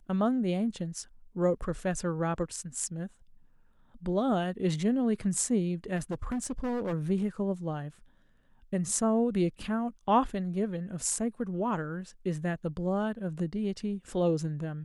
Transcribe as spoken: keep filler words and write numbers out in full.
Among the ancients, wrote Professor Robertson Smith, blood is generally conceived as the principle or vehicle of life, and so the account often given of sacred waters is that the blood of the deity flows in them.